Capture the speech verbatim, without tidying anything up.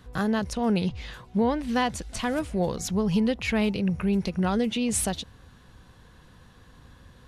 Anna Tony, warned that tariff wars will hinder trade in green technologies such